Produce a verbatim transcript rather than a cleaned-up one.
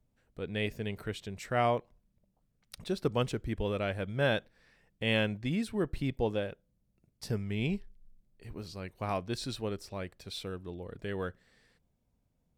but Nathan and Christian Trout, just a bunch of people that I have met. And these were people that, to me, it was like, wow, this is what it's like to serve the Lord. They were